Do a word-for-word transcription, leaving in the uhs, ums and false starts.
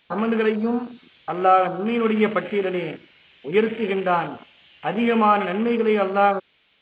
அமல்களையும் அல்லாஹ் நன்மையினுடைய பட்டியலிலே உயர்த்துகின்றான். அதிகமான நன்மைகளை அல்லாஹ்